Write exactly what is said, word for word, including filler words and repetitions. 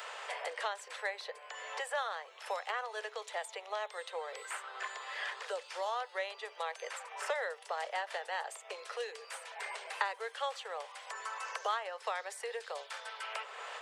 and concentration, designed for analytical testing laboratories. The broad range of markets served by F M S includes agricultural, biopharmaceutical,